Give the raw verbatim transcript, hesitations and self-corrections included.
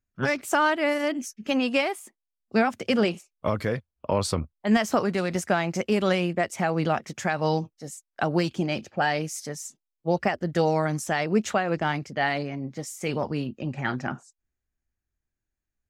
We're excited. Can you guess? We're off to Italy. Okay, awesome. And that's what we do. We're just going to Italy. That's how we like to travel, just a week in each place, just walk out the door and say which way we're going today and just see what we encounter.